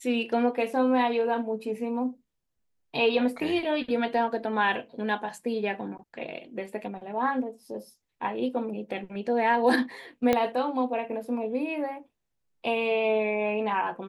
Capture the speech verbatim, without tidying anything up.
Sí, como que eso me ayuda muchísimo. Eh, yo me Ok, estiro y yo me tengo que tomar una pastilla como que desde que me levanto, entonces ahí con mi termito de agua me la tomo para que no se me olvide. Eh, y nada, como